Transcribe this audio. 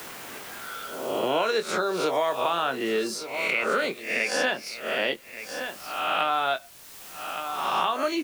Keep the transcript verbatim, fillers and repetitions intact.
one of the terms of our bond is drink. It makes sense, right? Uh, how many